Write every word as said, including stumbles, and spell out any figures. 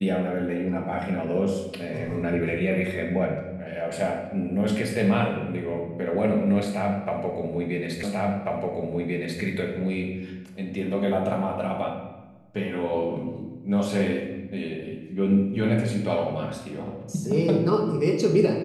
y a una vez leí una página o dos eh, en una librería y dije, bueno, eh, o sea, no es que esté mal, digo, pero bueno, no está tampoco muy bien escrito, está tampoco muy bien escrito, es muy, entiendo que la trama atrapa, pero no sé, eh, yo, yo necesito algo más, tío. Sí, no, y de hecho, mira,